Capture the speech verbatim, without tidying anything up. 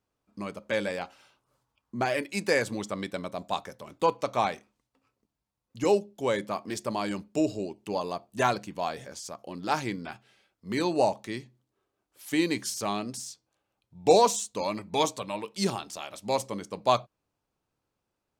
noita pelejä. Mä en itse edes muista, miten mä tämän paketoin. Totta kai joukkueita, mistä mä aion puhua tuolla jälkivaiheessa, on lähinnä Milwaukee, Phoenix Suns, Boston. Boston on ollut ihan sairas. Bostonista on pakko.